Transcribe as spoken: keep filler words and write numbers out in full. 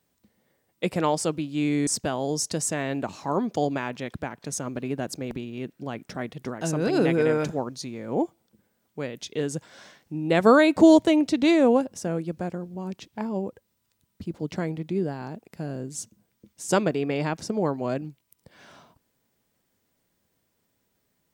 It can also be used spells to send harmful magic back to somebody that's maybe like tried to direct something Ooh. negative towards you, which is never a cool thing to do. So you better watch out, people trying to do that, because somebody may have some wormwood.